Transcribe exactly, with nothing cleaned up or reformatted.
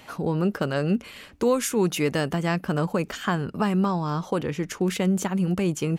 我们可能多数觉得大家可能会看外貌啊，或者是出身家庭背景，